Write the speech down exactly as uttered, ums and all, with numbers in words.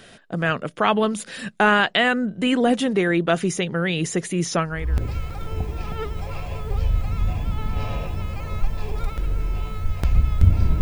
amount of problems. Uh, and the legendary Buffy Sainte Marie, sixties songwriter.